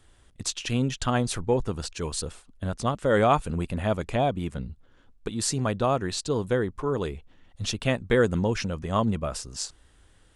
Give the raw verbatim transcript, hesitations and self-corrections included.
It's changed times for both of us, Joseph, and it's not very often we can have a cab even. But you see, my daughter is still very poorly, and she can't bear the motion of the omnibuses."